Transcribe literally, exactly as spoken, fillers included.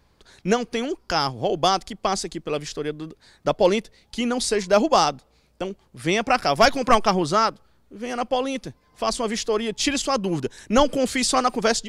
Não tem um carro roubado que passe aqui pela vistoria do, da Polinter que não seja derrubado. Então, venha para cá. Vai comprar um carro usado? Venha na Polinter. Faça uma vistoria, tire sua dúvida. Não confie só na conversa de